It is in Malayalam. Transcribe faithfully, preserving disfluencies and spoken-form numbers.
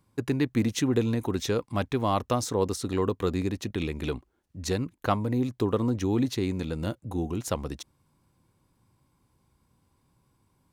അദ്ദേഹത്തിന്റെ പിരിച്ചുവിടലിനെക്കുറിച്ച് മറ്റ് വാർത്താസ്രോതസ്സുകളോട് പ്രതികരിച്ചിട്ടില്ലെങ്കിലും, ജെൻ കമ്പനിയിൽ തുടർന്ന് ജോലി ചെയ്യുന്നില്ലെന്ന് ഗൂഗിൾ സമ്മതിച്ചു.